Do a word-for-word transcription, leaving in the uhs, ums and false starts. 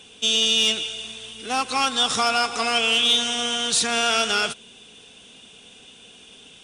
لقد خلقنا الإنسان